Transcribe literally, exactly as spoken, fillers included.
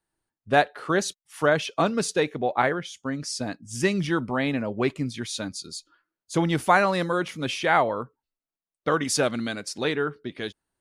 That crisp, fresh, unmistakable Irish Spring scent zings your brain and awakens your senses. So when you finally emerge from the shower, thirty-seven minutes later, because